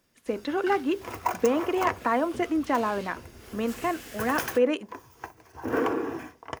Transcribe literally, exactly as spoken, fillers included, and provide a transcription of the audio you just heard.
ᱥᱮᱴᱮᱨᱚᱜ ᱞᱟᱹᱜᱤᱫ ᱵᱮᱝᱠ ᱨᱮᱭᱟᱜ ᱛᱟᱭᱚᱢ ᱥᱮᱫ ᱤᱧ ᱪᱟᱞᱟᱣ ᱮᱱᱟ, ᱢᱮᱱᱠᱷᱟᱱ ᱚᱲᱟᱜ ᱯᱮᱨᱮᱡ